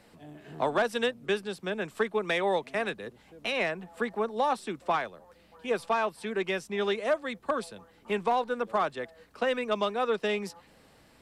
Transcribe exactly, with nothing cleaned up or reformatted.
A resident businessman and frequent mayoral candidate and frequent lawsuit filer. He has filed suit against nearly every person involved in the project, claiming, among other things,